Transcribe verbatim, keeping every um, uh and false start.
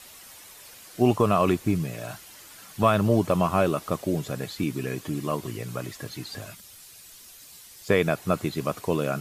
Ulkona oli pimeää. Vain muutama hailakka kuunsäde siivilöityi lautojen välistä sisään. Seinät natisivat kolean